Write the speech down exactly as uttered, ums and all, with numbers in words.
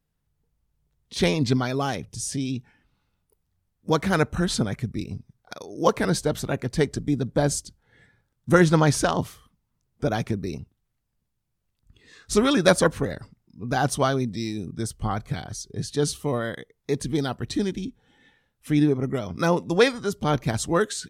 change in my life, to see what kind of person I could be, what kind of steps that I could take to be the best version of myself that I could be. So really, that's our prayer. That's why we do this podcast. It's just for it to be an opportunity for you to be able to grow. Now, the way that this podcast works